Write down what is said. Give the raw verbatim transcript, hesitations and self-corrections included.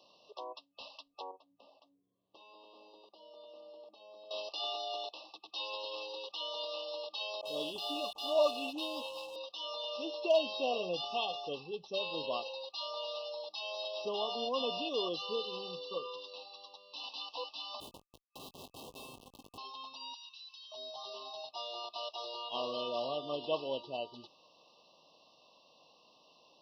Well, you see a frog in here? This guy's got an attack that hits everybody. So what we want to do is hit him first. Alright, I'll have my double attack him.